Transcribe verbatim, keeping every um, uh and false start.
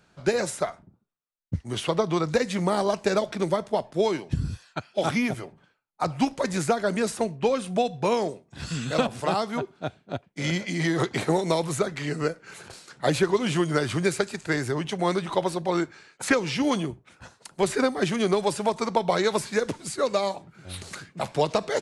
Dessa, começou a dar dor. Dedimar, lateral que não vai pro apoio. Horrível. A dupla de zaga minha são dois bobão. Era Flávio e, e, e Ronaldo zagueiro, né? Aí chegou no Júnior, né? Júnior é sete três, é o último ano de Copa São Paulo. Seu Júnior, você não é mais Júnior, não. Você voltando pra Bahia, você já é profissional. A porta tá apertada.